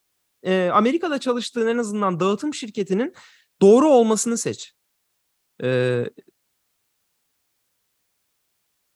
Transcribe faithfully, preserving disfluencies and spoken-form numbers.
e, Amerika'da çalıştığın en azından dağıtım şirketinin doğru olmasını seç. E,